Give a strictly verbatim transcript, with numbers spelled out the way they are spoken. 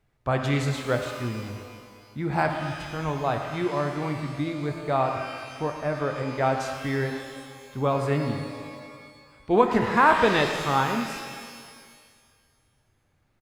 By Jesus rescuing you, you have eternal life. You are going to be with God forever, and God's Spirit dwells in you. But what can happen at times